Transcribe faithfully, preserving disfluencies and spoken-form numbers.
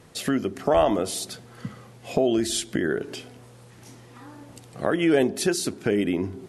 through the promised Holy Spirit. Are you anticipating